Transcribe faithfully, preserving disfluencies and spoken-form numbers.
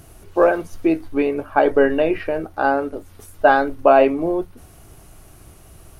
Difference between hibernation and standby mode.